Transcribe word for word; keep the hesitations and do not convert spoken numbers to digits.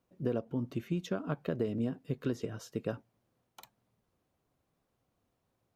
della Pontificia Accademia Ecclesiastica.